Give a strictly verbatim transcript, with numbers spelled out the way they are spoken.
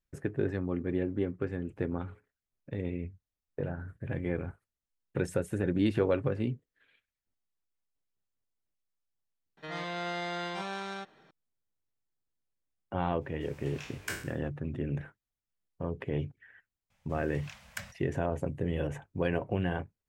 Es que te desenvolverías bien pues en el tema eh, de la, de la guerra. ¿Prestaste servicio o algo así? Ah, ok, ok, ok. Ya, ya te entiendo. Ok, vale. Sí, esa bastante miedosa. Bueno, una.